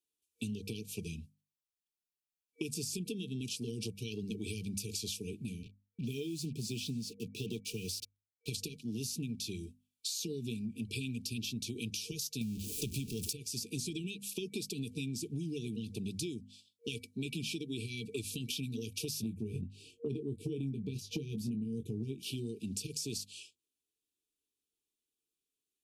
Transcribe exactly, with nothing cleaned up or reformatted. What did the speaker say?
and look out for them. It's a symptom of a much larger problem that we have in Texas right now. Those in positions of public trust have stopped listening to, serving, and paying attention to, and trusting the people of Texas. And so they're not focused on the things that we really want them to do, like making sure that we have a functioning electricity grid, or that we're creating the best jobs in America right here in Texas.